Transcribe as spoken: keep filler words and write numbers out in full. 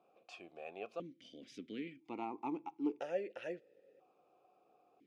too many of them? Possibly, but um, I'm look, I I